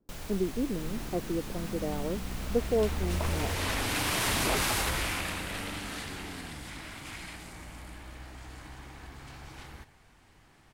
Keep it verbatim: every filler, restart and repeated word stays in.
In the evening, at the appointed hour, the four friends met.